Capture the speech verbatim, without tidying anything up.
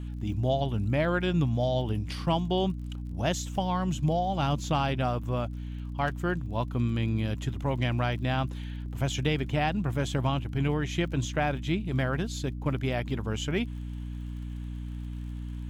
the mall in Meriden, the mall in Trumbull, West Farms Mall outside of uh, Hartford. Welcoming uh, to the program right now, Professor David Cadden, Professor of Entrepreneurship and Strategy, Emeritus at Quinnipiac University.